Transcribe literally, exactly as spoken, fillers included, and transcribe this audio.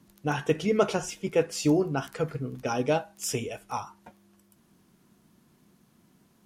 Nach der Klimaklassifikation nach Köppen und Geiger C F A